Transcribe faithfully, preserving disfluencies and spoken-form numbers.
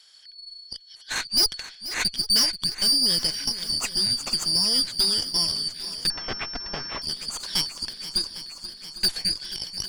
Nope, I cannot be unaware that Hawkins breathes his large bare arms and his cock if he had one.